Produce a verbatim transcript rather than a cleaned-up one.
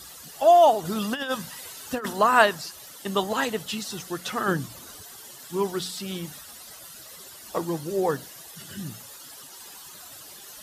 all who live their lives in the light of Jesus' return will receive a reward.